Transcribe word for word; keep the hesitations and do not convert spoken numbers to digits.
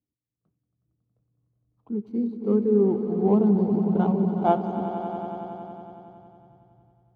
включи историю ворона из бравл старса.